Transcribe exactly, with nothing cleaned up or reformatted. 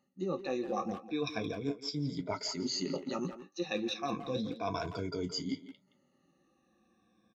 呢個計劃目標係有一千二百小時錄音，即係會差唔多二百萬句句子。